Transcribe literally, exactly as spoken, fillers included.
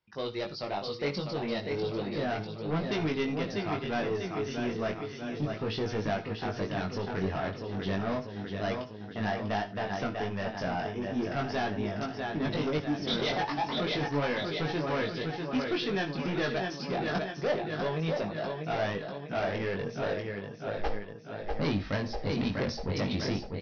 close the episode out. So stay tuned to the end. Yeah. One thing we didn't get to talk about is he's like he pushes his outside counsel pretty hard in general. Like, and I, that that's something that uh, he comes out at the end. Yeah. Pushes lawyers. Pushes lawyers. He's pushing them to be their best. Yeah. Good. Well, we need some of that. All right. All right. Here it is. All right. Here it is. All right. Here it is. Hey, friends. Hey, Chris. With Tech U C.